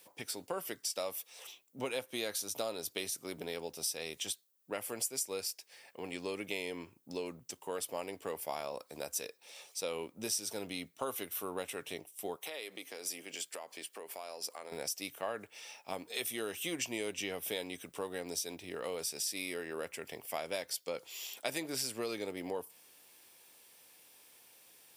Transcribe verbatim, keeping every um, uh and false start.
pixel perfect stuff, what F B X has done is basically been able to say, just reference this list, and when you load a game, load the corresponding profile, and that's it. So this is going to be perfect for RetroTink four K because you could just drop these profiles on an S D card. Um, if you're a huge Neo Geo fan, you could program this into your O S S C or your RetroTink five X, but I think this is really going to be more